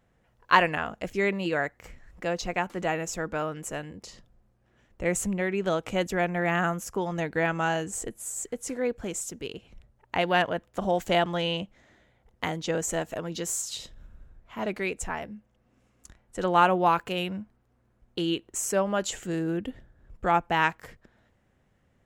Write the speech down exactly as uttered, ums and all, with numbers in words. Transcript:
I don't know. If you're in New York, go check out the dinosaur bones, and there's some nerdy little kids running around, schooling their grandmas. It's it's a great place to be. I went with the whole family and Joseph, and we just had a great time. Did a lot of walking, ate so much food, brought back